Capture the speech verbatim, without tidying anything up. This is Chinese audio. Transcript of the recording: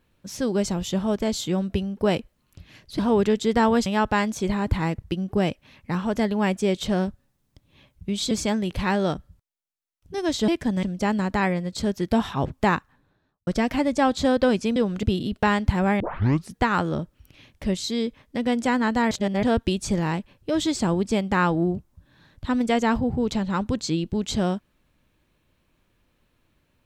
四五个小时后再使用冰柜。随后我就知道为什么要搬其他台冰柜，然后再另外借车，于是先离开了。那个时候可能我们加拿大人的车子都好大，我家开的轿车都已经比我们就比一般台湾人车子大了，可是那跟加拿大人的车比起来又是小巫见大巫。他们家家户户常常不止一部车。